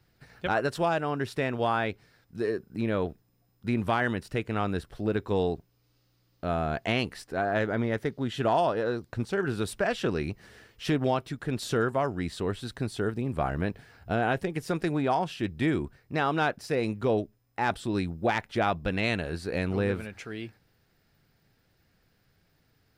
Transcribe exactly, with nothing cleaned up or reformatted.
Yep. Uh, that's why I don't understand why the you know the environment's taken on this political uh, angst. I, I mean, I think we should all, uh, conservatives especially, should want to conserve our resources, conserve the environment. Uh, I think it's something we all should do. Now, I'm not saying go absolutely whack job bananas and live, live in a tree.